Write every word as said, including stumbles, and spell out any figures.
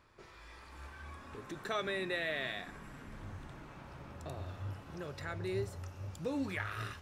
Don't you come in there. Oh, you know what time it is? Booyah!